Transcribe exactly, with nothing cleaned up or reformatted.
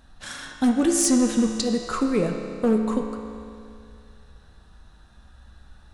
I would as soon have looked at a courier or a cook.